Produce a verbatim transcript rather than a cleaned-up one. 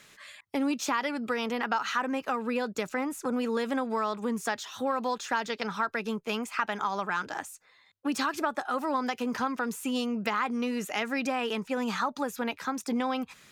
And we chatted with Brandon about how to make a real difference when we live in a world when such horrible, tragic, and heartbreaking things happen all around us. We talked about the overwhelm that can come from seeing bad news every day and feeling helpless when it comes to knowing